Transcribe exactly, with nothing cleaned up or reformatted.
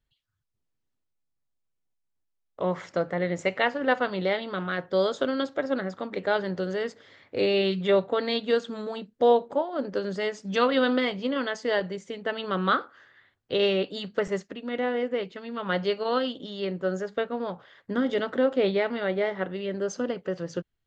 Uf, total, en ese caso es la familia de mi mamá, todos son unos personajes complicados, entonces eh, yo con ellos muy poco, entonces yo vivo en Medellín, en una ciudad distinta a mi mamá, eh, y pues es primera vez, de hecho mi mamá llegó y, y entonces fue como, no, yo no creo que ella me vaya a dejar viviendo sola y pues resulta